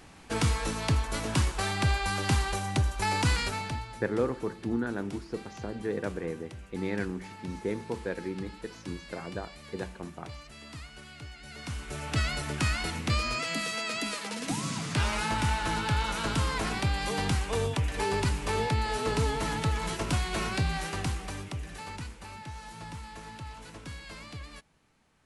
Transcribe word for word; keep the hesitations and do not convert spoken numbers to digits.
Per loro fortuna l'angusto passaggio era breve e ne erano usciti in tempo per rimettersi in strada ed accamparsi.